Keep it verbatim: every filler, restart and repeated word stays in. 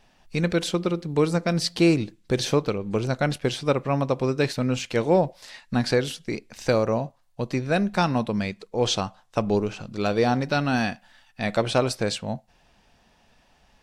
Είναι περισσότερο ότι μπορείς να κάνεις scale περισσότερο. Μπορείς να κάνεις περισσότερα πράγματα που δεν τα έχεις στο νου σου. Και εγώ να ξέρεις ότι θεωρώ ότι δεν κάνω automate όσα θα μπορούσα. Δηλαδή, αν ήταν ε, ε, κάποιος άλλος θέσιμο,